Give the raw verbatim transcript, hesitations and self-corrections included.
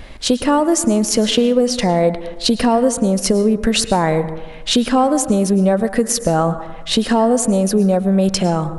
She called us names till she was tired. She called us names till we perspired. She called us names we never could spell. She called us names we never may tell.